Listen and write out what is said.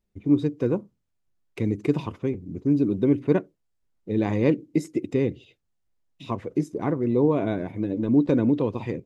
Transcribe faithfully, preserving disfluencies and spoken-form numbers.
ألفين وستة ده كانت كده حرفيا بتنزل قدام الفرق، العيال استقتال. حرف است... عارف اللي هو آه، احنا نموت نموت وتحيا.